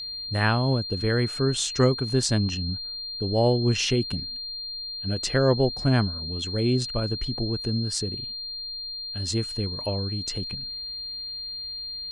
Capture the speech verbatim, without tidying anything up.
Now, at the very first stroke of this engine, the wall was shaken, and a terrible clamor was raised by the people within the city, as if they were already taken.